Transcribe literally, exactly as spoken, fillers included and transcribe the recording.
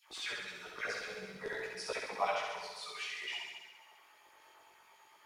Certainly the president of the American Psychological Association.